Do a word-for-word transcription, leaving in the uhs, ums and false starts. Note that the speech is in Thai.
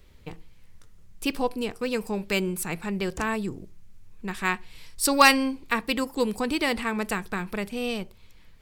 ที่พบเนี่ยก็ยังคงเป็นสายพันธุ์เดลต้าอยู่นะคะส่วนไปดูกลุ่มคนที่เดินทางมาจากต่างประเทศ